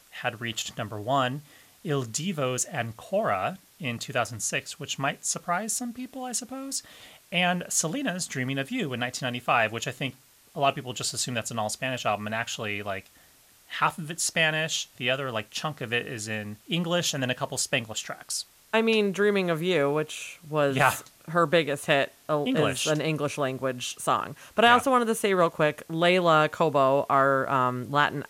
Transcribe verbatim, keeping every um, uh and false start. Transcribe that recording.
had reached number one, Il Divo's Ancora in two thousand six, which might surprise some people, I suppose, and Selena's Dreaming of You in nineteen ninety-five, which I think a lot of people just assume that's an all-Spanish album, and actually, like, half of it's Spanish, the other, like, chunk of it is in English, and then a couple Spanglish tracks. I mean, Dreaming of You, which was yeah. her biggest hit, English. is an English language song. But I yeah. also wanted to say real quick, Leila Cobo, our um, Latin